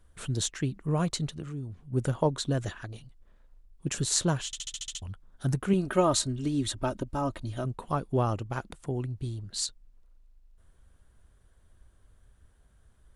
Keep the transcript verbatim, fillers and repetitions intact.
from the street right into the room with the hog's leather hanging, which was slashed on, and the green grass and leaves about the balcony hung quite wild about the falling beams.